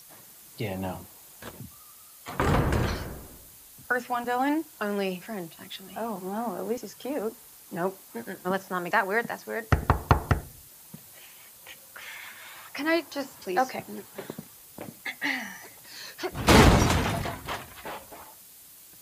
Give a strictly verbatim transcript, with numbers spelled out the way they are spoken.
Yeah, no. Earth One Dylan? Only friend, actually. Oh, well, at least he's cute. Nope. Mm-mm. Well, let's not make that weird. That's weird. Can I just, please? Okay.